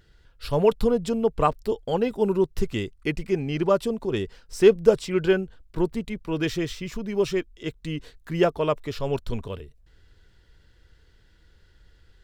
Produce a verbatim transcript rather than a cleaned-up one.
সমর্থনের জন্য প্রাপ্ত অনেক অনুরোধ থেকে এটিকে নির্বাচন করে সেভ দ্য চিলড্রেন প্রতিটি প্রদেশে শিশু দিবসের একটি ক্রিয়াকলাপকে সমর্থন করে।